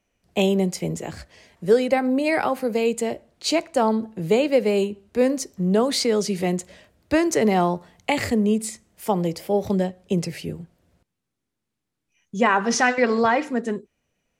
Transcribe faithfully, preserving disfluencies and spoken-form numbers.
eenentwintig. Wil je daar meer over weten? Check dan w w w punt no sales event punt n l en geniet van dit volgende interview. Ja, we zijn weer live met een